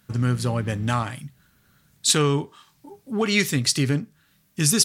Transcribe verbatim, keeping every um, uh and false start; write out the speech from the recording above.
The move's only been nine. So what do you think, Stephen? Is this